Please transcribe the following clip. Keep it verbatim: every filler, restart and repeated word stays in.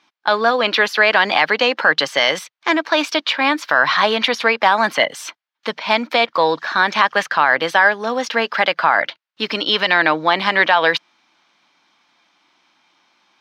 a low interest rate on everyday purchases, and a place to transfer high interest rate balances. The PenFed Gold contactless card is our lowest rate credit card. You can even earn a one hundred dollars